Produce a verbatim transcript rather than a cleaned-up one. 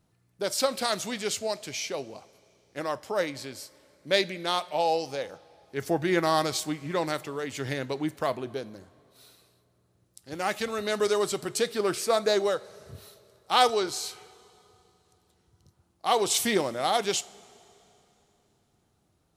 that sometimes we just want to show up, and our praise is maybe not all there. If we're being honest, we, you don't have to raise your hand, but we've probably been there. And I can remember there was a particular Sunday where I was, I was feeling it. I just,